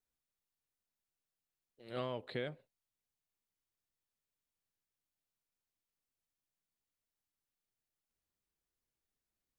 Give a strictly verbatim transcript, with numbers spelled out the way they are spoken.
Ja, okay.